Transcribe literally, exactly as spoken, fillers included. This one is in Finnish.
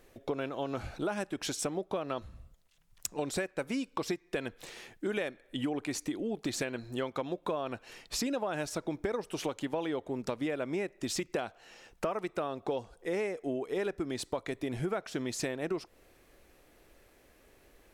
Ukkonen on lähetyksessä mukana, on se, että viikko sitten Yle julkisti uutisen, jonka mukaan siinä vaiheessa, kun perustuslakivaliokunta vielä mietti sitä, tarvitaanko E U-elpymispaketin hyväksymiseen eduskunnan